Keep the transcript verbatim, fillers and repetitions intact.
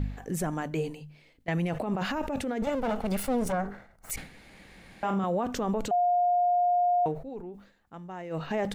za madeni. Naamini ya kwamba hapa tuna jambo la kujifunza kama watu ambao tuna uhuru ambayo haya